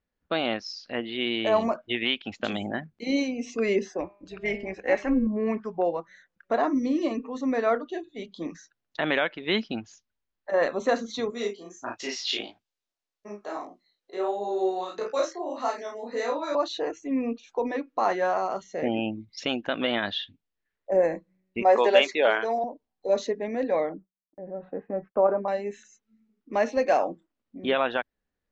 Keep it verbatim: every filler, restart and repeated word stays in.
Conheço. É É de, uma de Vikings de- também, né? isso, isso, de Vikings. Essa é muito boa. Pra mim, é incluso melhor do que Vikings. É melhor que Vikings? É, você assistiu Vikings? Assisti. Então, eu depois que o Ragnar morreu, eu achei assim que ficou meio paia a, a série. Sim, sim, também acho. É, mas Ficou The bem Last pior. Kingdom eu achei bem melhor. Eu achei assim, a história mais mais legal. E Hum. ela já